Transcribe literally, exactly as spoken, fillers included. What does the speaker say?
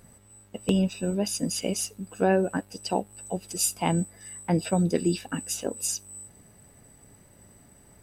The inflorescences grow at the top of the stem and from the leaf axils.